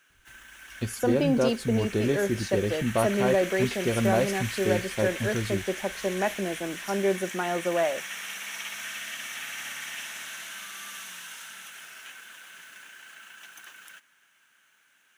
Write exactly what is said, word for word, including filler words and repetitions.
Es werden Something deep dazu beneath the Modelle für Earth die shifted, sending Berechenbarkeit und vibrations deren strong enough to register an Leistungsfähigkeit earthquake untersucht. detection mechanism hundreds of miles away.